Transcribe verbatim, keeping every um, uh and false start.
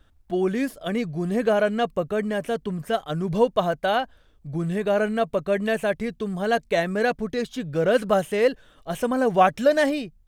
Police आणि गुन्हेगारांना पकडण्याचा तुमचा अनुभव पाहता, गुन्हेगारांना पकडण्यासाठी तुम्हाला कॅमेरा फुटेजची गरज भासेल असं मला वाटलं नाही.